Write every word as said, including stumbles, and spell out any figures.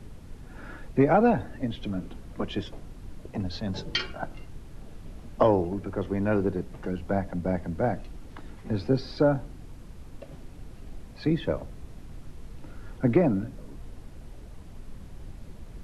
The other instrument, which is, in a sense, old, because we know that it goes back and back and back, is this uh, seashell. Again,